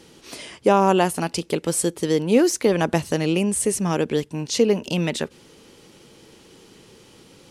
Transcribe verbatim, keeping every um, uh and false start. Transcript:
Jag har läst en artikel på C T V News skriven av Bethany Lindsay som har rubriken Chilling Image of